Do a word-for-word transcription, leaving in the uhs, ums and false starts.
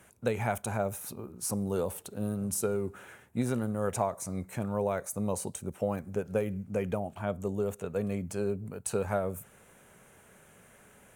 they have to have some lift. And so using a neurotoxin can relax the muscle to the point that they, they don't have the lift that they need to, to have